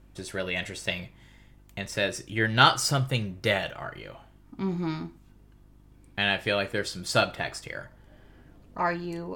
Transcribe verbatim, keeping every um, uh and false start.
which is really interesting, and says, "You're not something dead, are you?" Mm-hmm. And I feel like there's some subtext here. Are you